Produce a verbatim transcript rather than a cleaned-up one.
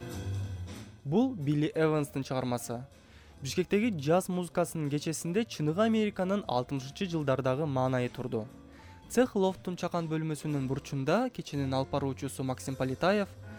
Бул Билли Эванстын чыгармасы. Бишкектеги джаз музыкасынын кечесинде чыныгы Американын алтымышынчы жылдардагы маанайы турду. Цех лофттун чакан бөлмөсүнүн бурчунда кеченин алып баруучусу Максим Полетаев